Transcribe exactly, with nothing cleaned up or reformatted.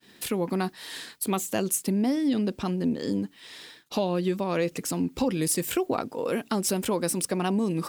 Frågorna som har ställts till mig under pandemin har ju varit liksom policyfrågor. Alltså en fråga som, ska man ha mun,